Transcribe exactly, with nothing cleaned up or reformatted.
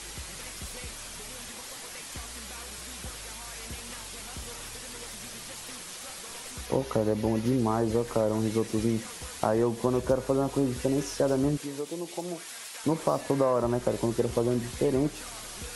Pô, cara, é bom demais, ó, cara, um risotozinho. Aí eu, quando eu quero fazer uma coisa diferenciada mesmo, risoto eu não como, não faço toda hora, né, cara? Quando eu quero fazer um diferente,